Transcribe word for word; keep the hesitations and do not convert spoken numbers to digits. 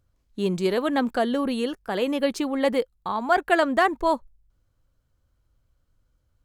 இன்றிரவு நம் கல்லூரியில் கலை நிகழ்ச்சி உள்ளது. அமர்க்களம்தான் போ!